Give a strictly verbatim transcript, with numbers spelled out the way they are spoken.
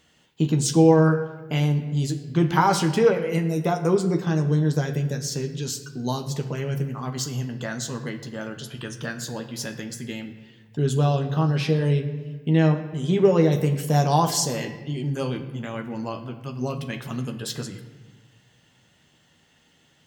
He can score, and he's a good passer too. And like that, those are the kind of wingers that I think that Sid just loves to play with. I mean, obviously him and Guentzel are great together, just because Guentzel, like you said, thinks the game through as well. And Conor Sherry, you know, he really, I think, fed off Sid, even though, you know, everyone loved, loved to make fun of him just because he